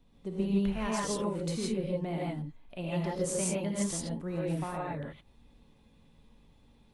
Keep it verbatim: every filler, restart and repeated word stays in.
The beam passed over the two hit men, and at the same instant breathed fire.